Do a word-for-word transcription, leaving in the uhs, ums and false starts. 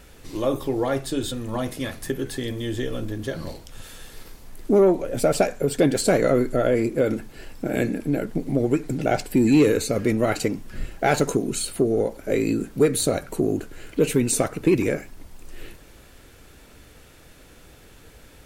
local writers and writing activity in New Zealand in general? Well, as I, say, I was going to say, I, I, um, in, more in the last few years, I've been writing articles for a website called Literary Encyclopedia.